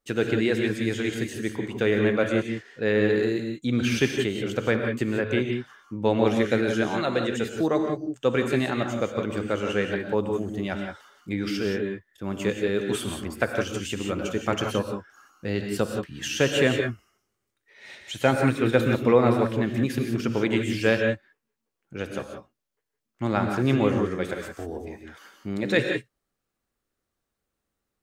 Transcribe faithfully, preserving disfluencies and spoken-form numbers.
do kiedy jest, więc jeżeli chcecie sobie kupić, to jak najbardziej yy, im szybciej, że tak powiem, tym lepiej, bo może się okazać, że ona będzie przez pół roku w dobrej cenie, a na przykład potem się okaże, że jednak po dwóch dniach już yy, w tym momencie yy, usuną, więc tak to rzeczywiście wygląda. Tutaj patrzę, co, yy, co piszecie. Przeczytałem samolot zwiastun Napoleona z Joaquinem Phoenixem i muszę powiedzieć, że, że co? No Lancel nie może używać tak w połowie. Cześć.